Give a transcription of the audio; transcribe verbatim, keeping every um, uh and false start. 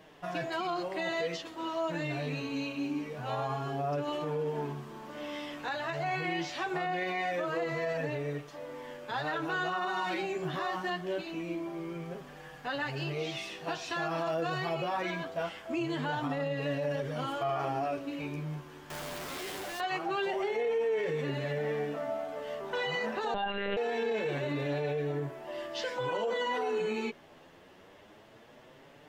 תינוקת שמורי הטוב, על האש המבוערת, על המים הדקים, על האיש השב הביתה מן המרחקים, על כל אלה, על כל אלה, שמור נא לי.